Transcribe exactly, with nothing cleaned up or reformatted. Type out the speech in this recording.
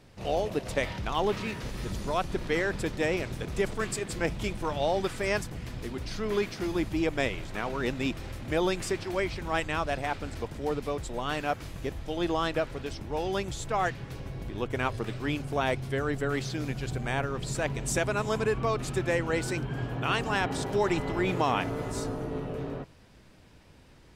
All the technology that's brought to bear today and the difference it's making for all the fans, they would truly, truly be amazed. Now we're in the milling situation right now. That happens before the boats line up, get fully lined up for this rolling start. We'll be looking out for the green flag very, very soon in just a matter of seconds. Seven unlimited boats today racing, nine laps, forty-three miles.